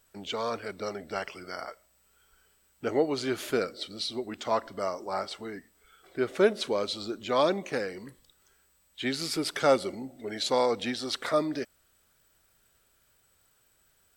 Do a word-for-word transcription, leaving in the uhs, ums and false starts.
And John had done exactly that. Now, what was the offense? This is what we talked about last week. The offense was is that John came, Jesus' cousin, when he saw Jesus come to him,